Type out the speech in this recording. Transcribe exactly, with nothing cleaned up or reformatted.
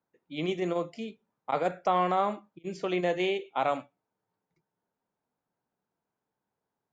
இனிதுநோக்கி அகத்தானாம் இன்சொலினதே அறம்.